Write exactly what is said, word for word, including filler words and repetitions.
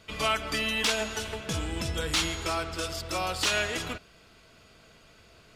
बाटी दूध दही का चस्का से एक